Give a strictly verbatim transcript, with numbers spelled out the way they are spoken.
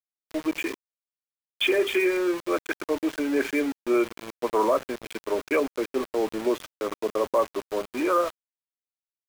obicei. Ceea ce aceste produse nefiind controlate, niște trofeu, pe cel sau obinus în contrabandă frontieră,